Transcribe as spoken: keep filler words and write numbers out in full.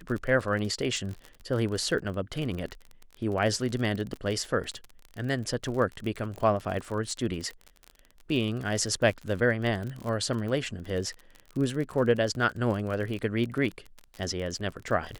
to prepare for any station till he was certain of obtaining it, he wisely demanded the place first, and then set to work to become qualified for its duties, being, I suspect, the very man, or some relation of his, who is recorded as not knowing whether he could read Greek, as he has never tried.